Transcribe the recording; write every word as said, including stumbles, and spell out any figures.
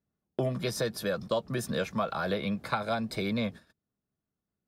umgesetzt werden. Dort müssen erstmal alle in Quarantäne.